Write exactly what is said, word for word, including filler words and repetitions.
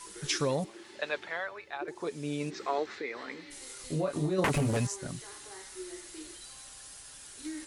Patrol. An apparently adequate means all failing. What will convince them?